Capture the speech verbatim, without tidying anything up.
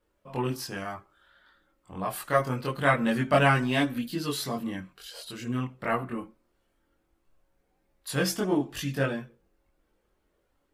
policie. Lavka tentokrát nevypadá nijak vítězoslavně, přestože měl pravdu. Co je s tebou, příteli?